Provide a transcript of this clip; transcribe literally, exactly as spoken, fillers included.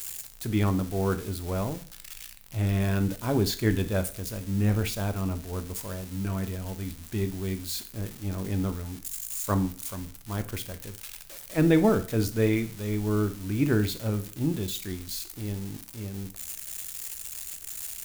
to be on the board as well. And I was scared to death because I'd never sat on a board before. I had no idea all these big wigs, uh, you know, in the room from from my perspective. And they were, because they, they were leaders of industries in in